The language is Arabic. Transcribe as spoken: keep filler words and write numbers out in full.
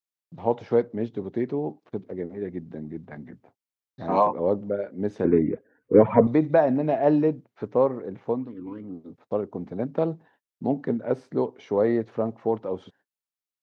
باحط شوية mashed potato بتبقى جميلة جدًا، جدًا، جدًا، يعني آه. بتبقى وجبة مثالية، ولو حبيت بقى إن أنا أقلِّد فطار الفندق اللي هو الفطار الcontinental ممكن أسلُق شوية frankfurt أو س